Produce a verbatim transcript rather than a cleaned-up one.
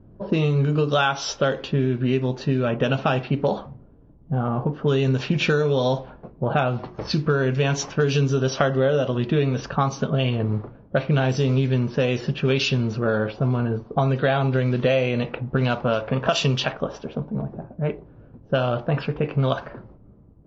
seeing Google Glass start to be able to identify people. Uh, hopefully in the future we'll we'll have super advanced versions of this hardware that'll be doing this constantly and recognizing even, say, situations where someone is on the ground during the day and it could bring up a concussion checklist or something like that, right? So thanks for taking a look.